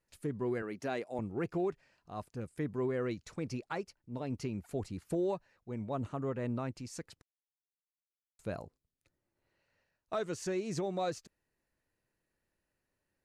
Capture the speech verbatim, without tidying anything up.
February Day on record after February twenty-eighth, nineteen forty-four, when one hundred ninety-six fell. Overseas, almost